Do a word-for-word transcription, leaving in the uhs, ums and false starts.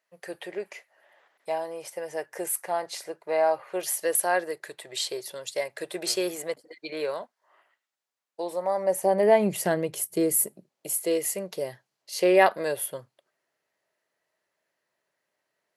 Kötülük, yani, işte, mesela kıskançlık veya hırs vs. de kötü bir şey sonuçta, yani, kötü bir Hı şeye hı. hizmet edebiliyor. O zaman mesela neden yükselmek isteyesin isteyesin ki? Şey yapmıyorsun